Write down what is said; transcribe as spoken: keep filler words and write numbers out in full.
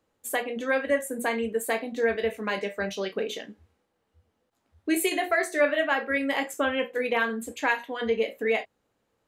second derivative since I need the second derivative for my differential equation. We see the first derivative, I bring the exponent of three down and subtract one to get three x.